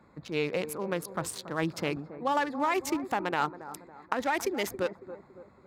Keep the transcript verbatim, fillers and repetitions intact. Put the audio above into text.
you. It's almost frustrating. While I was writing Femina, I was writing this book